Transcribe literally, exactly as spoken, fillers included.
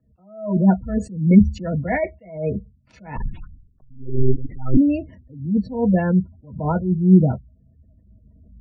Oh, that person missed your birthday. Crap. You need to tell me that you told them what bothers you that